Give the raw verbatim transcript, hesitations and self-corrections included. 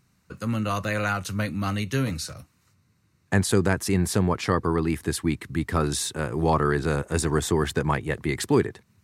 them, and are they allowed to make money doing so? And so that's in somewhat sharper relief this week because uh, water is a, is a resource that might yet be exploited.